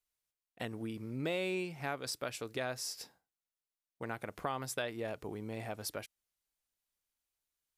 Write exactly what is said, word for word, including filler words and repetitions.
And we may have a special guest. We're not going to promise that yet, but we may have a special